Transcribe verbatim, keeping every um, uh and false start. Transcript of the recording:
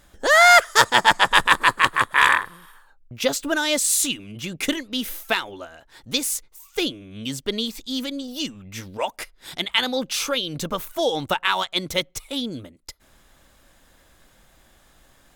Just when I assumed you couldn't be fouler, this thing is beneath even you, Drock, an animal trained to perform for our entertainment.